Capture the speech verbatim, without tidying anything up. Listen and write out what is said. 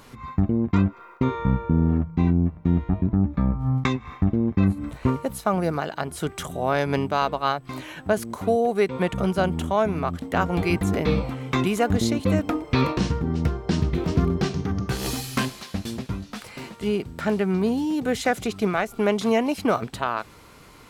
Jetzt fangen wir mal an zu träumen, Barbara. Was Covid mit unseren Träumen macht, darum geht's in dieser Geschichte. Die Pandemie beschäftigt die meisten Menschen ja nicht nur am Tag.